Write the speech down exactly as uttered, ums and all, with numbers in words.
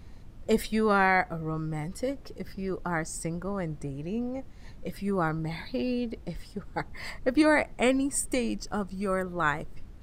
If you are a romantic, if you are single and dating, if you are married, if you are if you are at any stage of your life,